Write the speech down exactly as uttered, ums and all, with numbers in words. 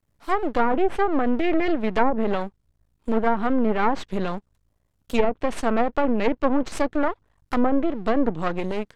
हम गाड़ी सँ मंदिर लेल विदा भेलहुँ, मुदा हम निराश भेलहुँ किएक तऽ समय पर नहि पहुँच सकलहुँ आ मंदिर बंद भऽ गेलैक।